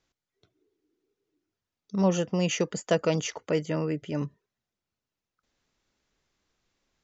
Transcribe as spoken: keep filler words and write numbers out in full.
Может, мы еще по стаканчику пойдем выпьем?